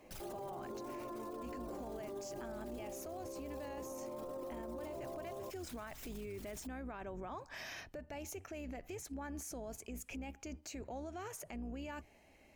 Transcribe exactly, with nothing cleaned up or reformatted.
God, you can call it, um, yeah, source, universe, um, whatever, whatever feels right for you. There's no right or wrong, but basically that this one source is connected to all of us, and we are